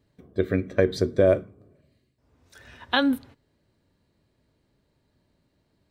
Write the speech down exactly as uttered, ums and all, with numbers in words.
different types of debt. And